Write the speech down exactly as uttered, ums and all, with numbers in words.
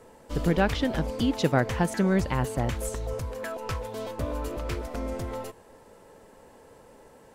the production of each of our customers' assets.